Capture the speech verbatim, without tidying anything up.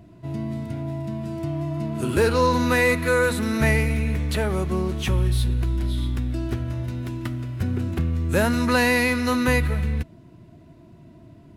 The little makers made terrible choices, then blame the maker